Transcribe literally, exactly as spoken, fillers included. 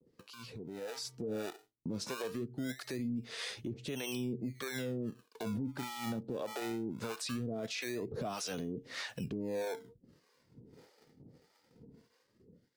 velkých hvězd vlastně ve věku, který ještě není úplně obvyklý na to, aby velcí hráči odcházeli do